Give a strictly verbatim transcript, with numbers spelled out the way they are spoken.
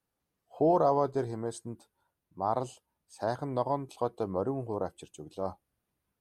Хуур аваа дээр хэмээсэнд марал сайхан ногоон толгойтой морин хуур авчирч өглөө.